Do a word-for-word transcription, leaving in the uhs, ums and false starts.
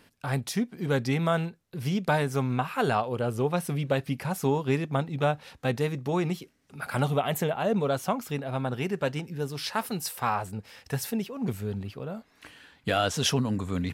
ein Typ, über den man wie bei so einem Maler oder so, weißt du, wie bei Picasso, redet man über, bei David Bowie nicht, man kann auch über einzelne Alben oder Songs reden, aber man redet bei denen über so Schaffensphasen. Das finde ich ungewöhnlich, oder? Ja, es ist schon ungewöhnlich.